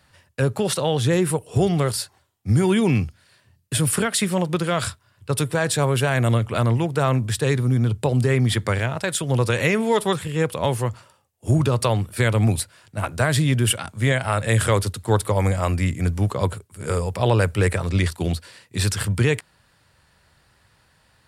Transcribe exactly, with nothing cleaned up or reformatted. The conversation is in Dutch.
Uh, kost al zevenhonderd miljoen. Dus een fractie van het bedrag dat we kwijt zouden zijn aan een, aan een lockdown besteden we nu naar de pandemische paraatheid, zonder dat er één woord wordt gerept over hoe dat dan verder moet. Nou, daar zie je dus weer aan een grote tekortkoming aan die in het boek ook uh, op allerlei plekken aan het licht komt, is het gebrek